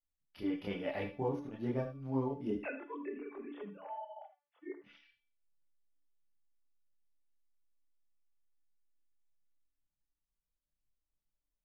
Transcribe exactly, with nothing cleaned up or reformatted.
Que, que hay juegos que no llegan nuevo y hay tanto contenido que uno dice, no.